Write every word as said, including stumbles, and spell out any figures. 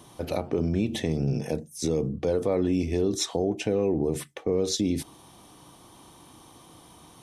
set up a meeting at the Beverly Hills Hotel with Percy.